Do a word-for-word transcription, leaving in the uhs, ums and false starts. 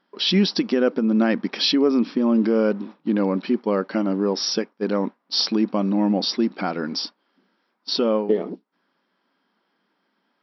she used to get up in the night because she wasn't feeling good. You know, when people are kind of real sick, they don't sleep on normal sleep patterns. So yeah.